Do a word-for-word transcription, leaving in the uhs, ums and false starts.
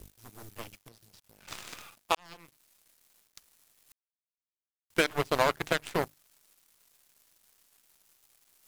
Um, been with an architectural